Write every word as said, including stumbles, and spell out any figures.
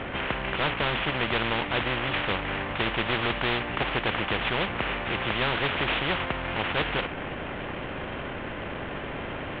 grâce à un film également adhésif qui a été développé pour cette application et qui vient réfléchir en fait